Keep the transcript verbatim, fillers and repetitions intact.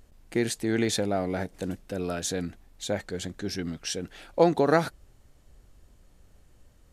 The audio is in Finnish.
Kirsti Yliselä on lähettänyt tällaisen sähköisen kysymyksen. Onko rah-